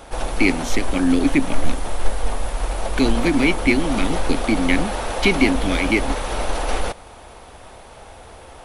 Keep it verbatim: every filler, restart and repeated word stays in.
tiền sẽ có lỗi với bọn họ. Cộng với mấy tiếng báo của tin nhắn trên điện thoại hiện